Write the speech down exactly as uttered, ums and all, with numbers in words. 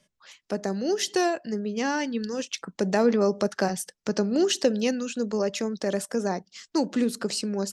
Потому что на меня немножечко поддавливал подкаст, потому что мне нужно было о чём-то рассказать. Ну, плюс ко всему